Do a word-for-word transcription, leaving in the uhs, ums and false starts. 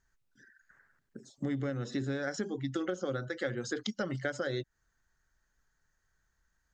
Es muy bueno. Sí, se- hace poquito un restaurante que abrió cerquita a mi casa,